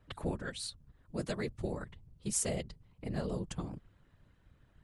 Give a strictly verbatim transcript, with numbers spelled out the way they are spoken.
quarters with a report, he said in a low tone.